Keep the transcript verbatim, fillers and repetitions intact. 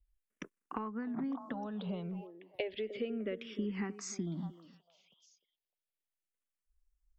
Ogilvy told him everything that he had seen.